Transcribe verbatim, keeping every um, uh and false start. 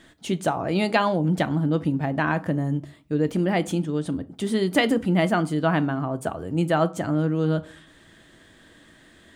去找了，因为刚刚我们讲了很多品牌，大家可能有的听不太清楚或什么，就是在这个平台上其实都还蛮好找的，你只要讲说如果说